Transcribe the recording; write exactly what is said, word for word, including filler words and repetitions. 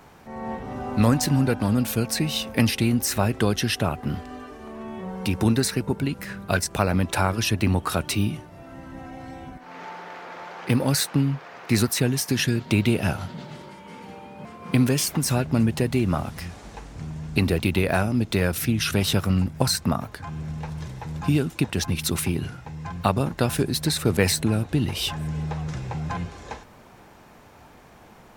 neunzehnhundertneunundvierzig entstehen zwei deutsche Staaten. Die Bundesrepublik als parlamentarische Demokratie, im Osten die sozialistische D D R. Im Westen zahlt man mit der D-Mark, in der D D R mit der viel schwächeren Ostmark. Hier gibt es nicht so viel, aber dafür ist es für Westler billig.